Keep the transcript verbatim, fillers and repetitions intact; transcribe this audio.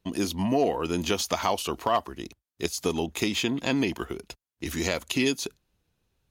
is more than just the house or property. It's the location and neighborhood. If you have kids,